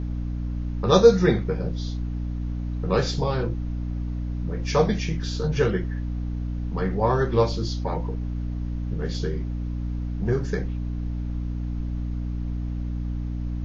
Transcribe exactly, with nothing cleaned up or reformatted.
Another drink, perhaps? And I smile. My chubby cheeks angelic, my wire glasses sparkle, and I say, no thank you.